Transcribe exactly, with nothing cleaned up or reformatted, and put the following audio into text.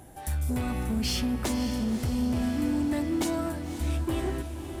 我不是故意对你冷漠。